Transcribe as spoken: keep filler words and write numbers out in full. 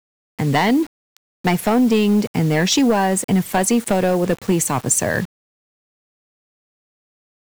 And then my phone dinged, and there she was in a fuzzy photo with a police officer.